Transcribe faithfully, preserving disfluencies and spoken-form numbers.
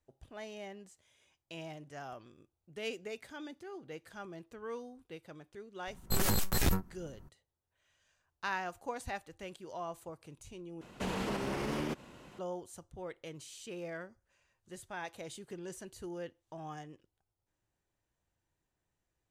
plans, and um, they they coming through. They coming through. They coming through. Life is good. I, of course, have to thank you all for continuing to upload, support, and share this podcast. You can listen to it on